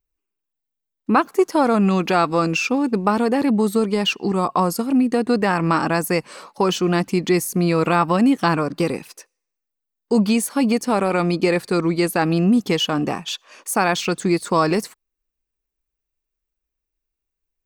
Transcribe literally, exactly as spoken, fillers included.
وقتی تارا نوجوان شد، برادر بزرگش او را آزار می‌داد و در معرض خشونتی جسمی و روانی قرار گرفت. او گیس‌های تارا را می‌گرفت و روی زمین می‌کشاندش، سرش را توی توالت